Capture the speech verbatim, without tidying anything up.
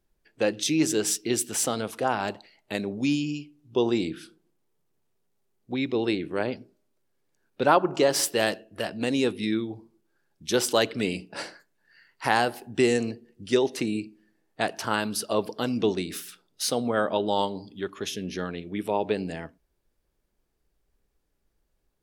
that Jesus is the Son of God, and we believe. We believe, right? But I would guess that, that many of you, just like me, have been guilty at times of unbelief somewhere along your Christian journey. We've all been there.